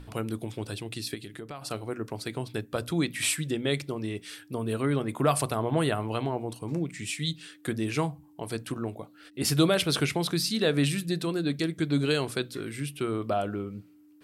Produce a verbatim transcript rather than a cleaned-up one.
problème de confrontation qui se fait quelque part, c'est qu'en fait le plan séquence n'aide pas tout et tu suis des mecs dans des, dans des rues, dans des couloirs, enfin t'as un moment il y a un, vraiment un ventre mou où tu suis que des gens en fait tout le long quoi. Et c'est dommage parce que je pense que s'il avait juste détourné de quelques degrés en fait juste euh, bah le